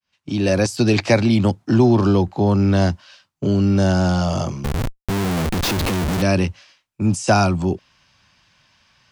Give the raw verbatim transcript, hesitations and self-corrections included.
il resto del Carlino, l'Urlo con un uh, cerca di tirare in salvo